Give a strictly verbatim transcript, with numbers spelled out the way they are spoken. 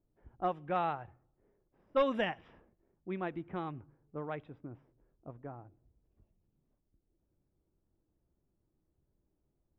of God, so that we might become the righteousness of God.